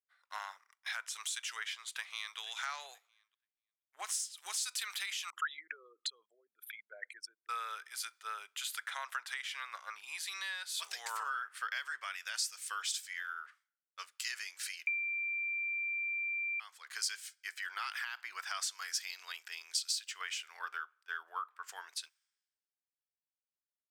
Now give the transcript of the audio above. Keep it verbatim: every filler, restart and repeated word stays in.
um, had some situations to handle. How, what's what's the temptation for you to, to avoid the feedback? Is it the is it the just the confrontation and the uneasiness? I think or? for for everybody, that's the first fear of giving feedback. Conflict, because if, if you're not happy with how somebody's handling things, a situation, or their, their work performance, and